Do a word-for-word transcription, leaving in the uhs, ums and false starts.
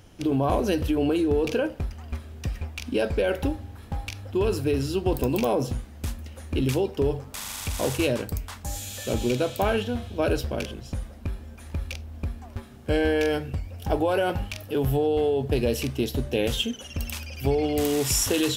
do mouse entre uma e outra e aperto duas vezes o botão do mouse. Ele voltou ao que era. Largura da página, várias páginas. É, agora eu vou pegar esse texto teste, vou selecionar